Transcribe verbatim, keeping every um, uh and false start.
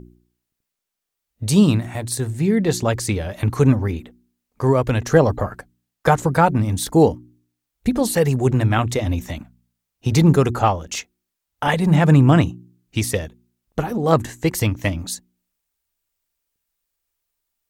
Dean had severe dyslexia and couldn't read, grew up in a trailer park, got forgotten in school. People said he wouldn't amount to anything. He didn't go to college. I didn't have any money, he said, but I loved fixing things.